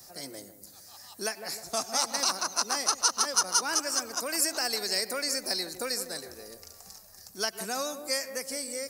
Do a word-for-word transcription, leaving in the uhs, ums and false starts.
कहीं नहीं नहीं नहीं नहीं भगवान कसम, थोड़ी सी ताली बजाइए, थोड़ी सी ताली बजाइए, थोड़ी सी ताली बजाइए। लखनऊ के देखिए ये